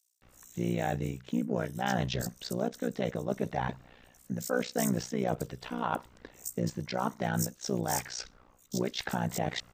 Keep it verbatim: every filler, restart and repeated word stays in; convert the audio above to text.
the, uh, the Keyboard Manager. So let's go take a look at that. And the first thing to see up at the top is the drop down that selects which context